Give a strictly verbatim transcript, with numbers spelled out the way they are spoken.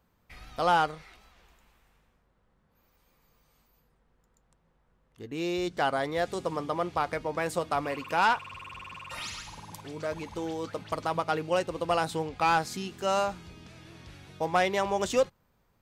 Kelar. Jadi caranya tuh teman-teman pakai pemain South America. Udah gitu pertama kali mulai teman-teman langsung kasih ke pemain yang mau nge-shoot.